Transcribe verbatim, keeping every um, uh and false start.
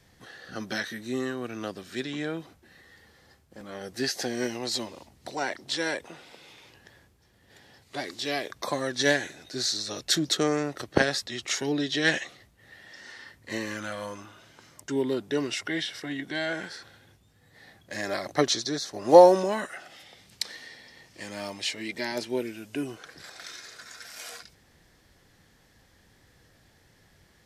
I'm back again with another video, and uh, this time I was on a blackjack, blackjack car jack. This is a two-ton capacity trolley jack, and um, do a little demonstration for you guys. And I purchased this from Walmart, and I'm gonna show you guys what it'll do.